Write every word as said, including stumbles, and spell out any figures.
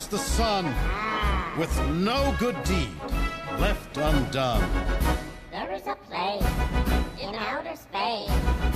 The sun, with no good deed left undone. There is a place in outer space